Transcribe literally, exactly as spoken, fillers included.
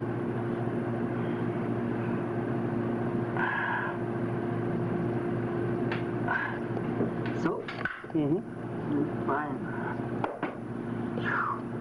So? Mm-hmm. Fine.